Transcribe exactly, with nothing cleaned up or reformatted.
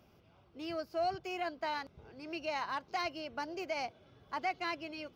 ನೀವು ಸೋಲ್ತೀರಂತ ನಿಮಗೆ ಅರ್ಥ ಆಗಿ ಬಂದಿದೆ. ಅದಕ್ಕಾಗಿ ನೀವು